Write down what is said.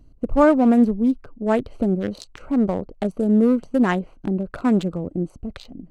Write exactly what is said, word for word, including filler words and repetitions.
The poor woman's weak white fingers trembled as they moved the knife under conjugal inspection.